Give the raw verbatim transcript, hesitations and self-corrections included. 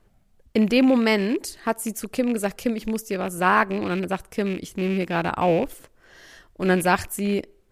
in dem Moment hat sie zu Kim gesagt, Kim, ich muss dir was sagen. Und dann sagt Kim, ich nehme hier gerade auf. Und dann sagt sie,